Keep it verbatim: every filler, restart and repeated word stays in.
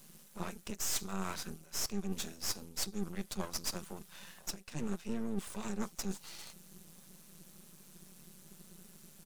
like get smart and the scavengers and suburban reptiles and so forth. So he came up here all fired up to